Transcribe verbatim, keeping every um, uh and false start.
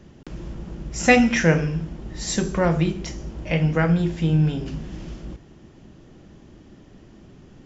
Centrum, Supravit and Remifemin.